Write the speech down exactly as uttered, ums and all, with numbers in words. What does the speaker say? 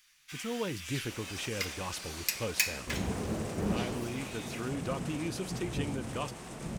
It's always difficult to share the gospel with close family. I believe that through Doctor Yusuf's teaching that gospel...